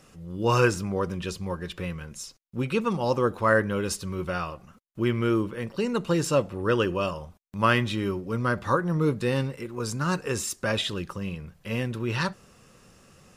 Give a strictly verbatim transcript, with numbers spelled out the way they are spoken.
was more than just mortgage payments. We give him all the required notice to move out. We move and clean the place up really well. Mind you, when my partner moved in, it was not especially clean, and we have